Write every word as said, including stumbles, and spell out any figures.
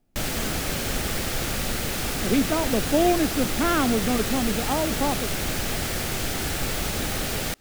He thought the fullness of time was going to come. All the prophets